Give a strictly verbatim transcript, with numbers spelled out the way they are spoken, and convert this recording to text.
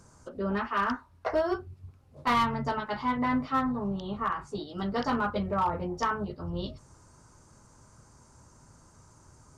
ดูนะคะปึ๊บแปรงมันจะมากระแทกด้านข้างตรงนี้ค่ะสีมันก็จะมาเป็นรอยเป็นจ้ำอยู่ตรงนี้